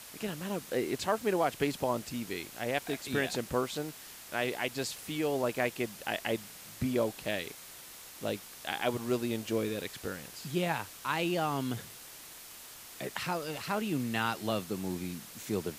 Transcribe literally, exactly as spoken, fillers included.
again, I'm not a, it's hard for me to watch baseball on T V. I have to experience yeah. in person. I, I just feel like I could, I, I'd be okay. Like, I would really enjoy that experience. Yeah. I, um, how, how do you not love the movie Field of